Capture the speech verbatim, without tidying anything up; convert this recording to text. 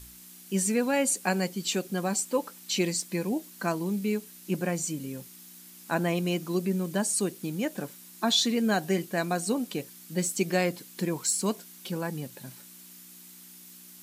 Извиваясь, она течет на восток через Перу, Колумбию и Бразилию. Она имеет глубину до сотни метров, а ширина дельты Амазонки достигает трехсот километров.